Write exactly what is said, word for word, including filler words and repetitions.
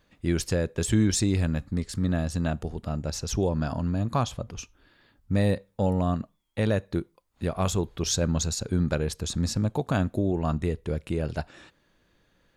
Ja just se, että syy siihen, että miksi minä ja sinä puhutaan tässä suomea, on meidän kasvatus. Me ollaan eletty ja asuttu semmoisessa ympäristössä, missä me koko ajan kuullaan tiettyä kieltä.